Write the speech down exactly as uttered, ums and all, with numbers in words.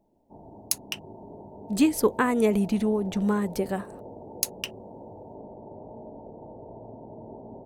Jesu anyaririrwo njuma njega.